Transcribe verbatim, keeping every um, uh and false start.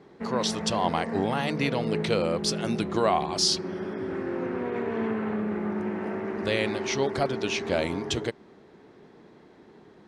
across the tarmac, landed on the curbs and the grass, then shortcutted the chicane, took a